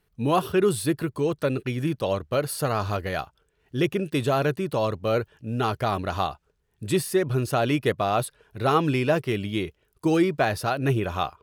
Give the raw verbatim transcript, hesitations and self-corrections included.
مؤخر الذکر کو تنقیدی طور پر سراہا گیا لیکن تجارتی طور پر ناکام رہا، جس سے بھنسالی کے پاس رام لیلا کے لیے کوئی پیسہ نہیں رہا۔